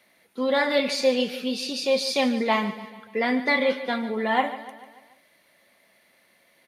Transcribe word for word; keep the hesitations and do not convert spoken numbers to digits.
L'estructura dels edificis és semblant: planta rectangular,